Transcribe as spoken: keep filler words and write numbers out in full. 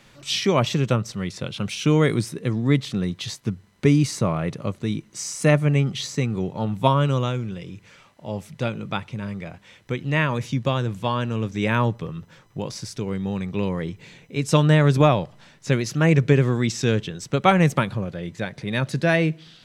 Sure, I should have done some research. I'm sure it was originally just the B-side of the seven-inch single on vinyl only of Don't Look Back in Anger. But now, if you buy the vinyl of the album, What's the Story, Morning Glory, it's on there as well. So it's made a bit of a resurgence. But Bonehead's Bank Holiday, exactly. Now, today,